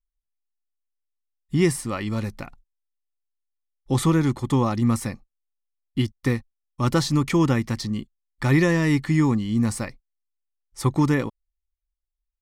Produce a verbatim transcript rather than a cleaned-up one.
イエスは言われた。恐れることはありません。行って私の兄弟たちにガリラヤへ行くように言いなさい。そこで